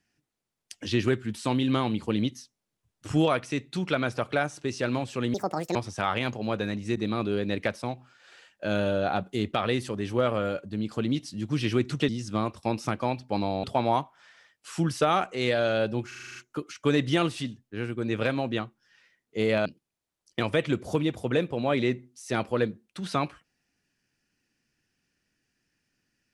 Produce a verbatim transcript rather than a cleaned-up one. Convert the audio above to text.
j'ai joué plus de cent mille mains en micro-limite pour axer toute la masterclass spécialement sur les micros. Ça ne sert à rien pour moi d'analyser des mains de N L quatre cents euh, et parler sur des joueurs euh, de micro-limite. Du coup, j'ai joué toutes les dix, vingt, trente, cinquante pendant trois mois. Full ça. Et euh, donc, je, je connais bien le fil. Je, je connais vraiment bien. Et, euh, et en fait, le premier problème pour moi, il est, c'est un problème tout simple.